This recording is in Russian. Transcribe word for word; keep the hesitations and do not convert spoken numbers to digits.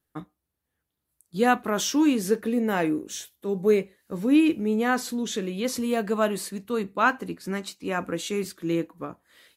Я прошу и заклинаю, чтобы вы меня слушали. Если я говорю «Святой Патрик», значит, я обращаюсь к Легба.